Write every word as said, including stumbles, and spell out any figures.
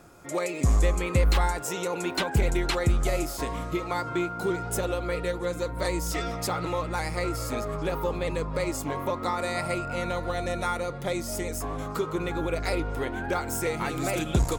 Waiting, that mean that five G on me, come catch the radiation. Hit my big quick, tell her make that reservation. Chop them up like Haitians, left them in the basement. Fuck all that hating, I'm running out of patience. Cook a nigga with an apron, doctor said he I used made to look